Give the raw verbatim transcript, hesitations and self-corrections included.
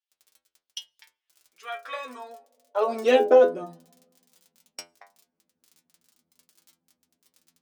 Juakleno au nyer dadão